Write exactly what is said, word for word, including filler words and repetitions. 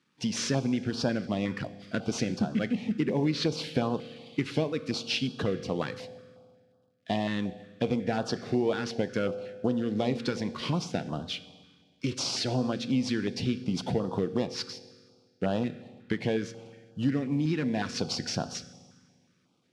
seventy percent of my income at the same time. Like, it always just felt, it felt like this cheat code to life. And I think that's a cool aspect of when your life doesn't cost that much, it's so much easier to take these quote-unquote risks, right? Because you don't need a massive success.